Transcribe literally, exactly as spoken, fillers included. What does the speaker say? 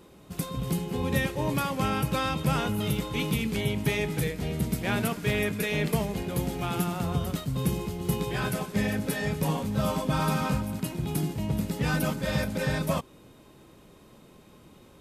Ude uma waka pasi piki mi pebre, piano pebre bom toma. Piano pebre bom toma. Piano pebre bom.